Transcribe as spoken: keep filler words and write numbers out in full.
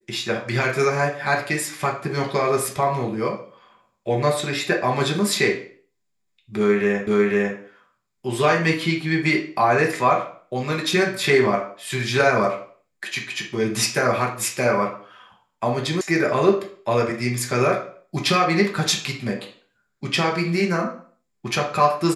İşte bir haritada her, herkes farklı bir noktalarda spamlı oluyor. Ondan sonra işte amacımız şey, böyle böyle uzay mekiği gibi bir alet var. Onların içinde şey var, sürücüler var. Küçük küçük böyle diskler var, hard diskler var. Amacımız geri alıp alabildiğimiz kadar uçağa binip kaçıp gitmek. Uçağa bindiğin an, uçak kalktığı